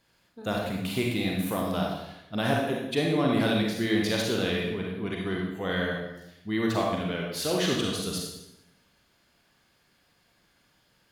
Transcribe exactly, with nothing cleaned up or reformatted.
that can kick in from that. And I had I genuinely had an experience yesterday with, with a group where we were talking about social justice.